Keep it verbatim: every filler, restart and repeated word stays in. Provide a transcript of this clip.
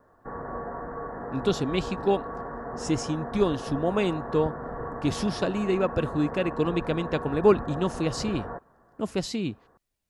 Entonces México se sintió en su momento que su salida iba a perjudicar económicamente a Conmebol, y no fue así, no fue así.